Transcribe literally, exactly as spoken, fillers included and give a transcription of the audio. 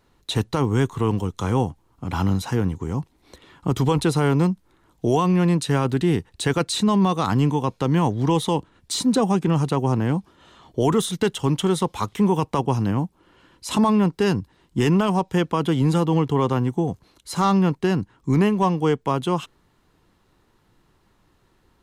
제 딸 왜 그런 걸까요? 라는 사연이고요. 두 번째 사연은 오 학년인 제 아들이 제가 친엄마가 아닌 것 같다며 울어서 친자 확인을 하자고 하네요. 어렸을 때 전철에서 바뀐 것 같다고 하네요. 삼 학년 땐 옛날 화폐에 빠져 인사동을 돌아다니고 사 학년 땐 은행 광고에 빠져